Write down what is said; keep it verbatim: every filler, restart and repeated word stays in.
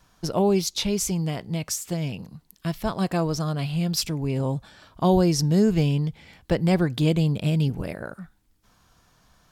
was always chasing that next thing. I felt like I was on a hamster wheel, always moving, but never getting anywhere.